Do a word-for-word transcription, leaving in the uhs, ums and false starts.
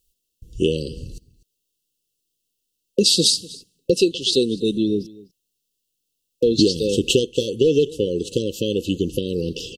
Yeah. It's just, it's interesting that they do this. Yeah, so check that. Go look for it. It's kind of fun if you can find one.